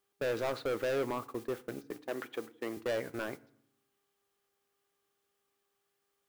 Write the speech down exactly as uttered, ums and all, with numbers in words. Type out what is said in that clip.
There is also a very remarkable difference in temperature between day and night.